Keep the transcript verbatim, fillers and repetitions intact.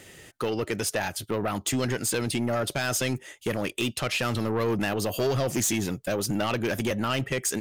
Go look at the stats. Go around two hundred seventeen yards passing. He had only eight touchdowns on the road, and that was a whole healthy season. That was not a good. I think he had nine picks and